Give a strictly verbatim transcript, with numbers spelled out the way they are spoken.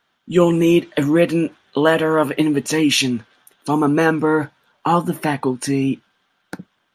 You'll need a written letter of invitation from a member of the faculty.